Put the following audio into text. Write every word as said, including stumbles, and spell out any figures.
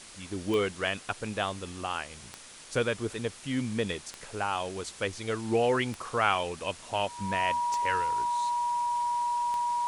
The word ran up and down the line, so that within a few minutes Clow was facing a roaring crowd of half-mad terrors.